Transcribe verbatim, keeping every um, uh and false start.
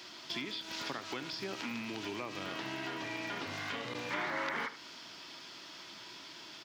sis, freqüència modulada.